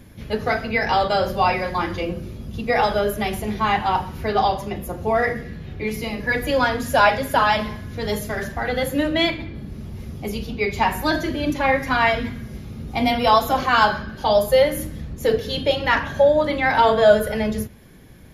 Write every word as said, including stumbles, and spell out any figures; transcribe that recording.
the crook of your elbows while you're lunging. Keep your elbows nice and high up for the ultimate support. You're just doing a curtsy lunge side to side for this first part of this movement, as you keep your chest lifted the entire time. And then we also have pulses. So keeping that hold in your elbows and then just